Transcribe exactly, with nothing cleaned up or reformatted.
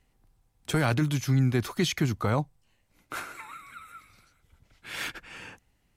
저희 아들도 중인데 소개시켜줄까요?